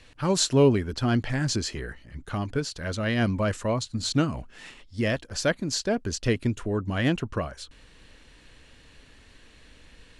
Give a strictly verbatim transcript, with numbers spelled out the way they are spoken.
How slowly the time passes here, encompassed as I am by frost and snow, yet a second step is taken toward my enterprise.